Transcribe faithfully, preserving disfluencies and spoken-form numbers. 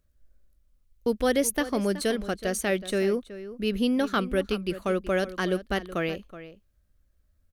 উপদেষ্টা সমুজ্জ্বল ভট্টাচাৰ্যইও বিভিন্ন সাম্প্ৰতিক দিশৰ ওপৰত আলোকপাত কৰে